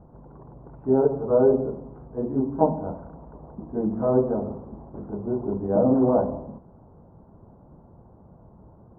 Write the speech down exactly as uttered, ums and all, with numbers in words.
Share it to those that, as you prompt us to encourage others, because this is the only way